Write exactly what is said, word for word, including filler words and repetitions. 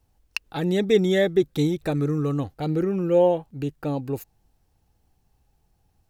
Ania be nia be kei Kamerun lo no. Kamerun lo be